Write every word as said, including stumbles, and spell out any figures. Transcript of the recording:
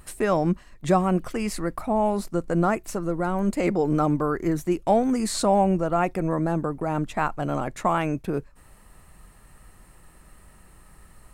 film, John Cleese recalls that the Knights of the Round Table number is the only song that I can remember Graham Chapman and I trying to